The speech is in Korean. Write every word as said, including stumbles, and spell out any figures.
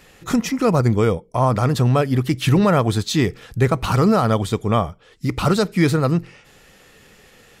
큰 충격을 받은 거예요. 아, 나는 정말 이렇게 기록만 하고 있었지 내가 발언을 안 하고 있었구나. 이 바로잡기 위해서는 나는